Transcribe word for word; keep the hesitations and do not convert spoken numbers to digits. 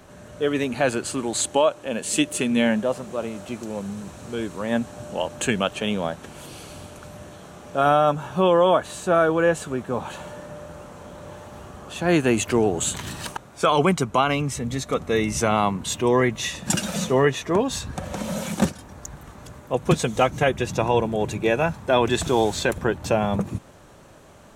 Everything has its little spot and it sits in there and doesn't bloody jiggle and move around. Well, too much anyway. Um, Alright, so what else have we got? I'll show you these drawers. So I went to Bunnings and just got these um, storage, storage drawers. I'll put some duct tape just to hold them all together. They were just all separate um,